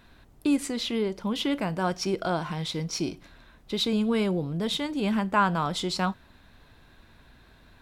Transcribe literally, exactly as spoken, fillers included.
意思是同时感到饥饿和生气，这是因为我们的身体和大脑是相